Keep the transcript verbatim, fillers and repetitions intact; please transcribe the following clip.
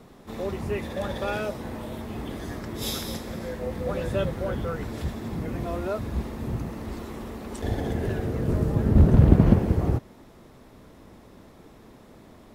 forty-six point five. twenty-seven point three. Everything loaded up?